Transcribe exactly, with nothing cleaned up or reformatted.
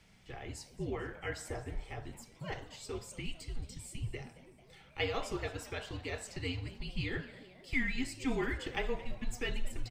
Guys, for our Seven Habits Pledge, so stay tuned to see that. I also have a special guest today with me here, Curious George. I hope you've been spending some time